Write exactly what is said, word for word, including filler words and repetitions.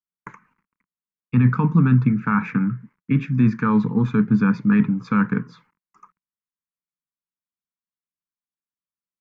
In a complementing fashion, each of these girls also possess maiden circuits.